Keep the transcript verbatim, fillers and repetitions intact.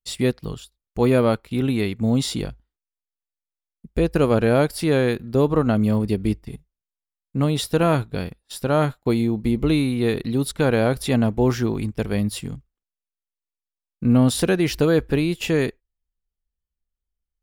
svjetlost, pojavak Ilije i Mojsija. Petrova reakcija je dobro nam je ovdje biti. No i strah ga je, strah koji u Bibliji je ljudska reakcija na Božju intervenciju. No središte ove priče